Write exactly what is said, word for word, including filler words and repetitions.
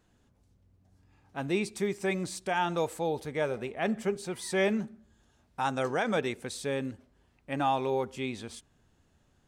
And these two things stand or fall together, the entrance of sin and the remedy for sin in our Lord Jesus.